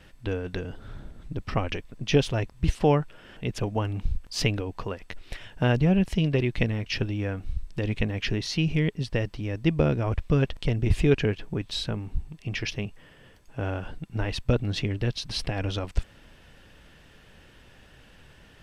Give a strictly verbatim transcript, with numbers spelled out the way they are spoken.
the, the, the project. Just like before, it's a one single click. Uh, the other thing that you can actually uh, that you can actually see here is that the uh, debug output can be filtered with some interesting uh, nice buttons here. That's the status of the